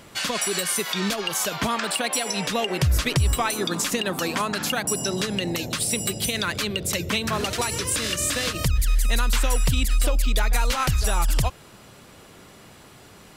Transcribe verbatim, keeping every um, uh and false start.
Fuck with us if you know what's up. Bomber track, yeah, we blow it. Spitting fire, incinerate. On the track with the lemonade. You simply cannot imitate. Game I look like it's in a safe. And I'm so keyed, so keyed, I got lockjaw.